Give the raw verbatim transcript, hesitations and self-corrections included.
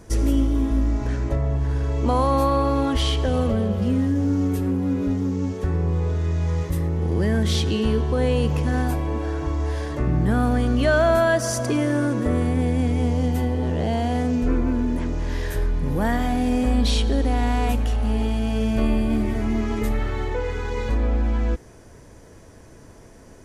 More sure of you. Will she wake up knowing you're still there? And why should I care?